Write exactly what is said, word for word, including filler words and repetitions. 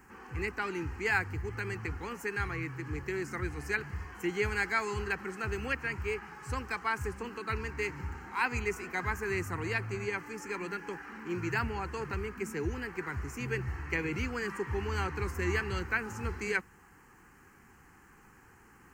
en esta Olimpiada que justamente con Senama y el Ministerio de Desarrollo Social se llevan a cabo, donde las personas demuestran que son capaces, son totalmente hábiles y capaces de desarrollar actividad física. Por lo tanto, invitamos a todos también que se unan, que participen, que averigüen en sus comunas, otros sedian donde están haciendo actividad.